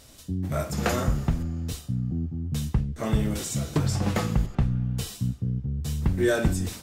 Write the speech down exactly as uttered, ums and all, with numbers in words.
Fatima, Kanye West and Reality.